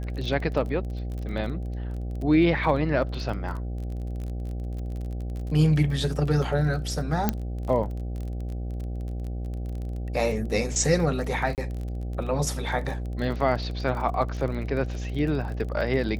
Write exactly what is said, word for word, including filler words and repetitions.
الجاكيت ابيض تمام، وحوالين رقبته سماعه. مين بيلبس جاكيت ابيض وحوالين رقبته سماعه؟ اه يعني ده انسان ولا دي حاجه ولا وصف الحاجه؟ ما ينفعش بصراحه، اكتر من كده تسهيل هتبقى هي اللي